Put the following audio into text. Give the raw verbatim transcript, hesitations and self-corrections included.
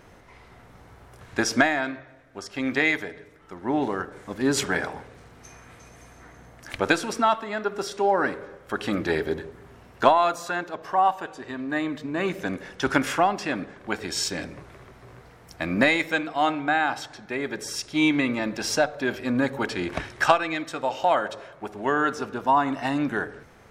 This man was King David, the ruler of Israel. But this was not the end of the story for King David. God sent a prophet to him named Nathan to confront him with his sin. And Nathan unmasked David's scheming and deceptive iniquity, cutting him to the heart with words of divine anger